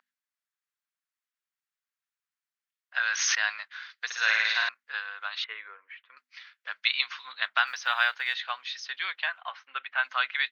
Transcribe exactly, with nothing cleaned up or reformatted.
Evet, yani mesela geçen, eee, ben şey görmüştüm. Ya bir influen ya ben mesela hayata geç kalmış hissediyorken aslında bir tane takip